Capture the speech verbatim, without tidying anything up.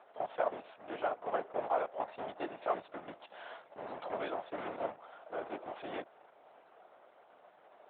en service, déjà pour répondre à la proximité des services publics. Vous trouvez dans ces maisons euh, des conseillers